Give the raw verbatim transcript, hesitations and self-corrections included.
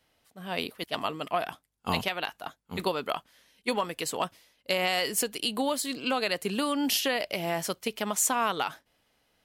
den här är skitgammal, men oh ja, ja. den kan jag väl äta. Det ja. går väl bra. Jobbar mycket så. Eh, så att igår så lagade jag till lunch eh, så tikka masala.